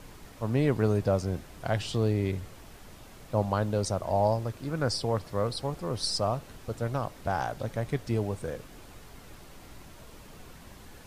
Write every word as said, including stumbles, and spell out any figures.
For me, it really doesn't. Actually, don't mind those at all. Like, even a sore throat. Sore throats suck, but they're not bad. Like, I could deal with it.